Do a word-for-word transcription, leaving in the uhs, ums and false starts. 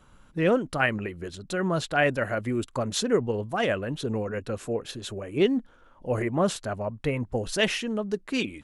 The untimely visitor must either have used considerable violence in order to force his way in, or he must have obtained possession of the keys.